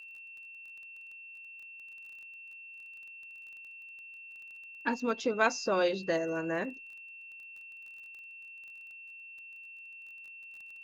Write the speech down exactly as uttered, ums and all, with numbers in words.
As motivações dela, né?